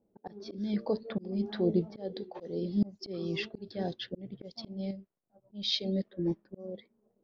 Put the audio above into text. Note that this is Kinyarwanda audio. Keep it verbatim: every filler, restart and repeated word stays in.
akeneye ko tumwitura ibyo yadukoreye nk'umubyeyi. ijwi ryacu niryo akeneye nk'ishimwe. tumuture